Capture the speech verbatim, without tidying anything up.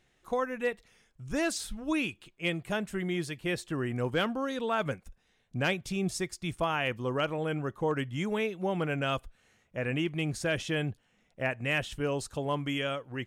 recorded it this week in country music history, November eleventh, nineteen sixty-five. Loretta Lynn recorded You Ain't Woman Enough at an evening session at Nashville's Columbia Recording